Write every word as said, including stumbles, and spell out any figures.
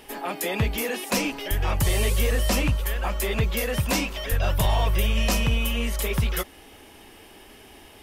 I'm finna get a sneak, I'm finna get a sneak, I'm finna get a sneak of all these Casey girls.